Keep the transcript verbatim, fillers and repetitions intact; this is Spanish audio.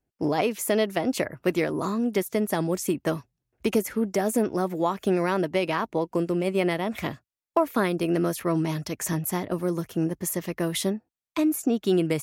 Life's an adventure with your long-distance amorcito. Because who doesn't love walking around the Big Apple con tu media naranja? Or finding the most romantic sunset overlooking the Pacific Ocean? And sneaking investigations